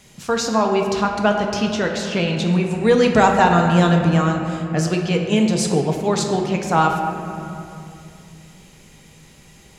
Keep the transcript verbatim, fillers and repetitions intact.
First of all, we've talked about the teacher exchange, and we've really brought that on Neon and Beyond as we get into school, before school kicks off.